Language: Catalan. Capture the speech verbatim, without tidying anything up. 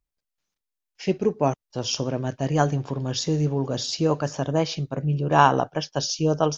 Fer propostes sobre material d'informació i divulgació que serveixin per millorar la prestació dels